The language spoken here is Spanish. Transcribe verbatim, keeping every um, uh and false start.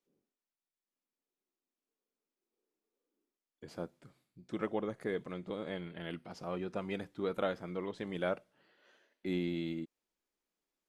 Exacto. Tú recuerdas que de pronto en, en el pasado yo también estuve atravesando algo similar